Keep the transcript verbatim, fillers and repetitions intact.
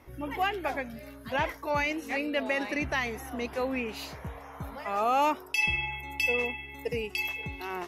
Magkuhan ba? Drop coins, ring the bell three times. Make a wish. Oh. Two, three. Ah.